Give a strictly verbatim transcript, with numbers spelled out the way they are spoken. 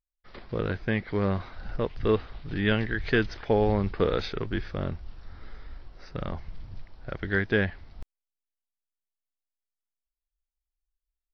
but I think we'll help the, the younger kids pull and push. It'll be fun. So, have a great day.